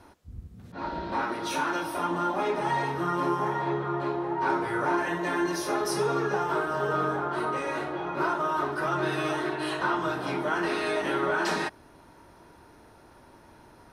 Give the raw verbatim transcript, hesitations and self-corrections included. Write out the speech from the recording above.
I've been trying to find my way back home. I've been riding down this road too long. Yeah, mama, I'm coming. I'ma keep running and running.